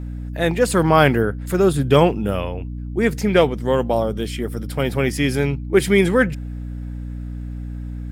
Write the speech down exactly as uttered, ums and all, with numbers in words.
And just a reminder, for those who don't know, we have teamed up with Rotoballer this year for the twenty twenty season, which means we're